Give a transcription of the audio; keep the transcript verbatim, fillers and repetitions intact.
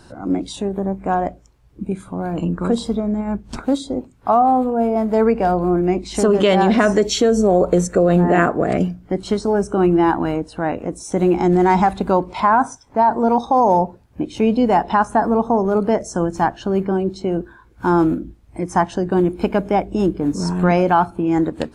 I'll make sure that I've got it before I Angle. push it in there. Push it all the way in. There we go. We want to make sure. So again, you have the chisel is going right. that way. The chisel is going that way. It's right. It's sitting, and then I have to go past that little hole. Make sure you do that. Past that little hole a little bit, so it's actually going to, um, it's actually going to pick up that ink and right. spray it off the end of it.